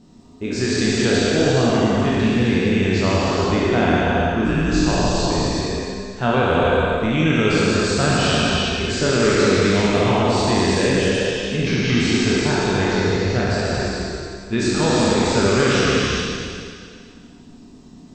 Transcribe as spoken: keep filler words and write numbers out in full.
existing just four hundred fifty million years after the Big Bang within this hot sphere. However, the universe's expansion, accelerating beyond the hot sphere's edge, introduces a captivating intensity. This cosmic acceleration